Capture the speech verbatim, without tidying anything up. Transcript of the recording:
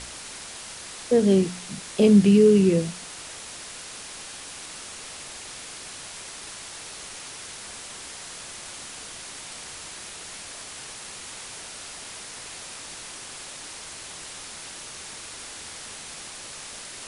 really imbue you.